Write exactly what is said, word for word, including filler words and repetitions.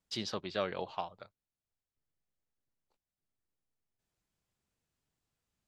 新手比较友好的。